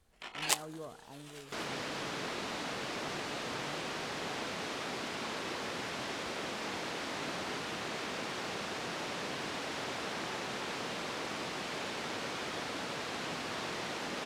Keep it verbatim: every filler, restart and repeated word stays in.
And now you are angry.